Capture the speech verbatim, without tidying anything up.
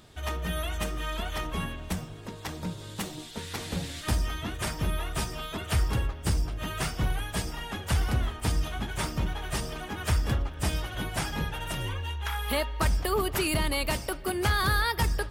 హే పట్టు చీరనే కట్టుకున్నా